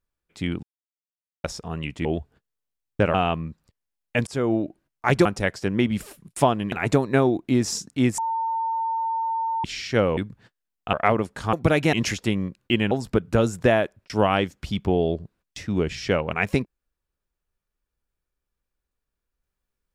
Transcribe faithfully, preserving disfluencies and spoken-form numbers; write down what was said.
to us on YouTube that are, um, and so I don't context and maybe f- fun and I don't know is is show are out of con- but again interesting in and but does that drive people to a show? And I think